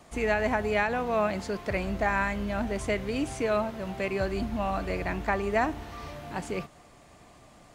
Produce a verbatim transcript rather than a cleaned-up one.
Ciudades a Diálogo, en sus treinta años de servicio, de un periodismo de gran calidad, así es.